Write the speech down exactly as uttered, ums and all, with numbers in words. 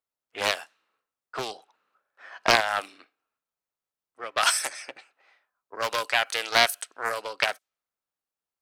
Yeah, cool. Um, robot, Robo Captain left, Robo Captain.